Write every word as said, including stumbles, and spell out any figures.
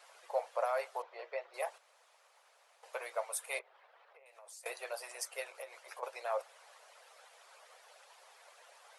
compraba y volvía y vendía, pero digamos que, eh, no sé, yo no sé si es que el, el, el coordinador